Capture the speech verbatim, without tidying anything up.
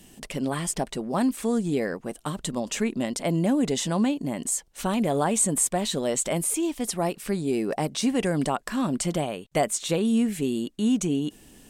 can last up to one full year with optimal treatment and no additional maintenance. Find a licensed specialist and see if it's right for you at Juvederm dot com today. That's J U V E D